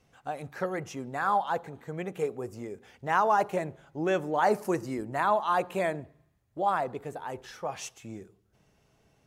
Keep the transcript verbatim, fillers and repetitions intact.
uh, encourage you. Now I can communicate with you. Now I can live life with you. Now I can, why? Because I trust you.